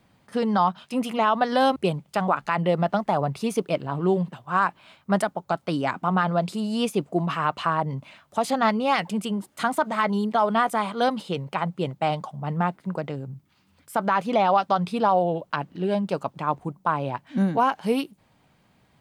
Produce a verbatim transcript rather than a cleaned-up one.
ขึ้นเนาะจริงๆแล้วมันเริ่มเปลี่ยนจังหวะการเดินมาตั้งแต่วันที่สิบเอ็ดแล้วลุงแต่ว่ามันจะปกติอะประมาณวันที่ยี่สิบกุมภาพันธ์เพราะฉะนั้นเนี่ยจริงๆทั้งสัปดาห์นี้เราน่าจะเริ่มเห็นการเปลี่ยนแปลงของมันมากขึ้นกว่าเดิมสัปดาห์ที่แล้วอะตอนที่เราอัดเรื่องเกี่ยวกับดาวพุธไปอะว่าเฮ้ย